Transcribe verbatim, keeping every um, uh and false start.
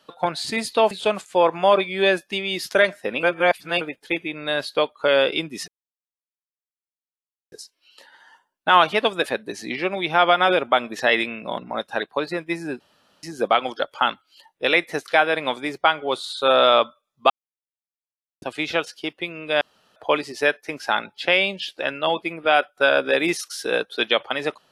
consists of reason for more U S D strengthening, retreat in uh, stock uh, indices. Now, ahead of the Fed decision, we have another bank deciding on monetary policy, and this is this is the Bank of Japan. The latest gathering of this bank was uh, officials keeping uh, policy settings unchanged and noting that uh, the risks uh, to the Japanese economy